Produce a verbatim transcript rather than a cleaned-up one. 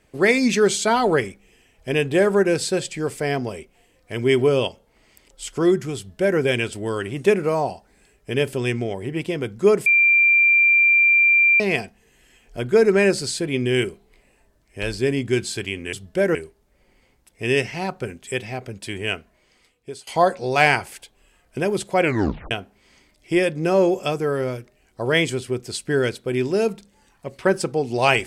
Raise your salary and endeavor to assist your family, and we will. Scrooge was better than his word. He did it all, and infinitely more. He became a good man, a good man as the city knew, as any good city knew. It was better, and it happened. It happened to him. His heart laughed, and that was quite a. He had no other uh, arrangements with the spirits, but he lived a principled life.